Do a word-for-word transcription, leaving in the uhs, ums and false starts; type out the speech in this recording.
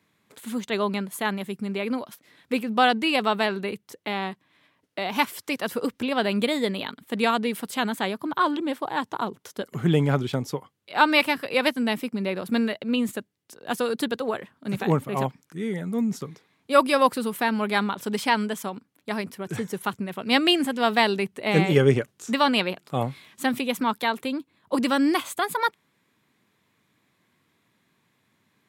för första gången sen jag fick min diagnos. Vilket bara det var väldigt eh, häftigt att få uppleva den grejen igen. För jag hade ju fått känna så här, jag kommer aldrig mer få äta allt. Typ. Och hur länge hade du känt så? Ja, men jag, kanske, jag vet inte när jag fick min diagnos, men minst ett, alltså, typ ett år ungefär. Ett år, liksom. Ja, det är ändå en stund. Jag, jag var också så fem år gammal, så det kändes som, jag har inte tror att tidsuppfattning därifrån, men jag minns att det var väldigt... Eh, en evighet. Det var en evighet. Ja. Sen fick jag smaka allting. Och det var nästan som att